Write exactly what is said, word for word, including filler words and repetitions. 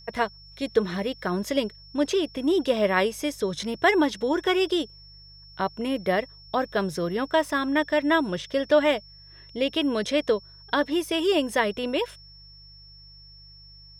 था कि तुम्हारी काउंसलिंग मुझे इतनी गहराई से सोचने पर मजबूर करेगी। अपने डर और कमजोरियों का सामना करना मुश्किल तो है, लेकिन मुझे तो अभी से ही एंग्ज़ायटी में